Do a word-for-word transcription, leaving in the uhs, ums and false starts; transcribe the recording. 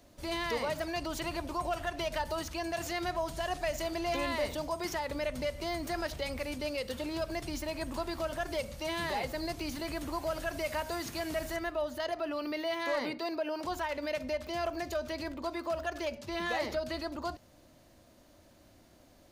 तो गाइस हमने दूसरे गिफ्ट को खोलकर देखा तो इसके अंदर से हमें बहुत सारे पैसे मिले हैं। इन पैसों को भी साइड में रख देते हैं, इनसे मस्टैंग खरीदेंगे। तो चलिए अपने तीसरे गिफ्ट को भी खोलकर देखते हैं। गाइस हमने तीसरे गिफ्ट को खोलकर देखा तो इसके अंदर से हमें बहुत सारे बलून मिले हैं। तो अभी तो इन बलून को साइड में रख देते हैं और अपने चौथे गिफ्ट को भी खोलकर देखते हैं। चौथे गिफ्ट को